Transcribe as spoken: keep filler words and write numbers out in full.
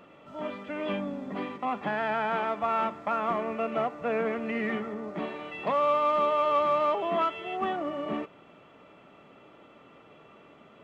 Was true, or have I found another new? Oh,